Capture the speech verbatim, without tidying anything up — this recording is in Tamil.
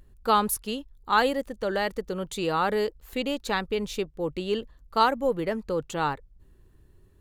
காம்ஸ்கி ஆயிரத்து தொள்ளாயிரத்து தொண்ணூற்றி ஆறு ஃபிடே சாம்பியன்ஷிப் போட்டியில் கார்போவிடம் தோற்றார்.